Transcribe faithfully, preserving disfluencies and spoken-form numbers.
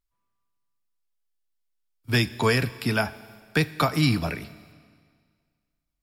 Veikko Erkkilä, Pekka Iivari.